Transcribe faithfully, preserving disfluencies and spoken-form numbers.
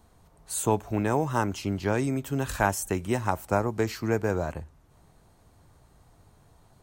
صبحونه و همچین جایی میتونه خستگی هفته رو بشوره ببره.